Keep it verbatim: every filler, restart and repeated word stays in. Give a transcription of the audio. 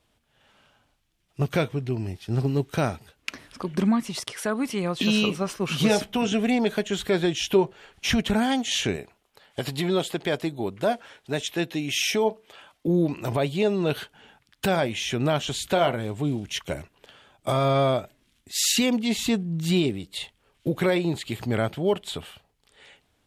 Ну, как вы думаете? Ну, ну как? Сколько драматических событий, я вот сейчас и заслушалась. Я в то же время хочу сказать, что чуть раньше, это девяносто пятый год, да, значит, это еще у военных та еще наша старая выучка. семьдесят девять украинских миротворцев